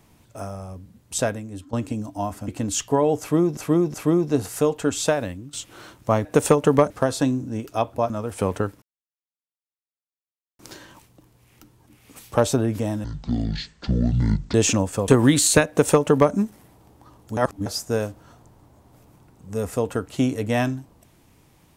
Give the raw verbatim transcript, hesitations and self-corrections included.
uh, setting is blinking often. You can scroll through through through the filter settings by the filter button, pressing the up button, another filter. Press it again. It goes to an additional filter. To reset the filter button, we press the the filter key again.